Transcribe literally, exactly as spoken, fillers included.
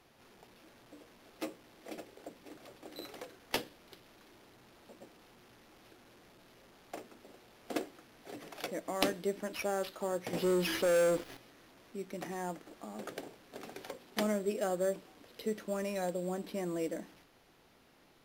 There are different size cartridges, so you can have uh, one or the other, two twenty or the one ten liter.